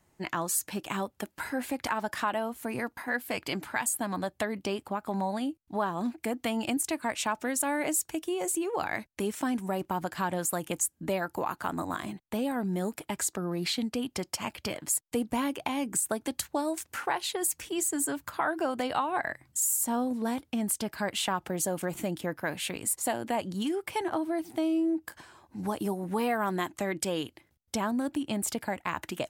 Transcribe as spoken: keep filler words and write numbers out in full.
else pick out the perfect avocado for your perfect impress them on the third date guacamole? Well, good thing Instacart shoppers are as picky as you are. They find ripe avocados like it's their guac on the line. They are milk expiration date detectives. They bag eggs like the twelve precious pieces of cargo they are. So let Instacart shoppers overthink your groceries so that you can overthink what you'll wear on that third date. Download the Instacart app to get